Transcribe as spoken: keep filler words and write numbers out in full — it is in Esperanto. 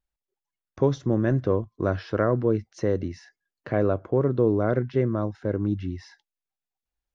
Post momento la ŝraŭboj cedis, kaj la pordo larĝe malfermiĝis.